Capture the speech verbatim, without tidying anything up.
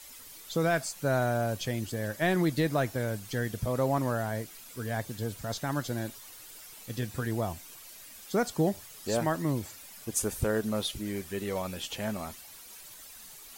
So that's the change there. And we did like the Jerry Dipoto one where I reacted to his press conference, and it it did pretty well. So that's cool. Yeah. Smart move. It's the third most viewed video on this channel.